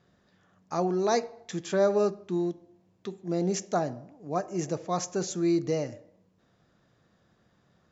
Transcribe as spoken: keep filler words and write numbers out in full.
I would like to travel to Turkmenistan what is the fastest way there